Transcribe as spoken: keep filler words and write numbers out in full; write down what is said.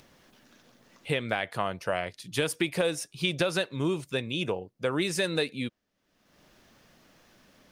him that contract just because he doesn't move the needle. The reason that you